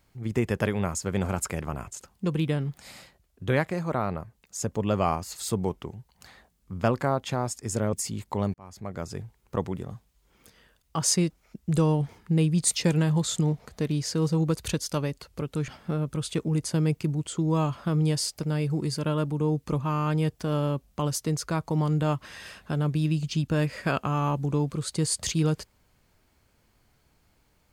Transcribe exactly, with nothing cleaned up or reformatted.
Vítejte tady u nás ve Vinohradské dvanáct. Dobrý den. Do jakého rána se podle vás v sobotu velká část Izraelcích kolem pásma Gazy probudila? Asi do nejvíc černého snu, který si lze vůbec představit, protože prostě ulicemi kibuců a měst na jihu Izraele budou prohánět palestinská komanda na bílých džípech a budou prostě střílet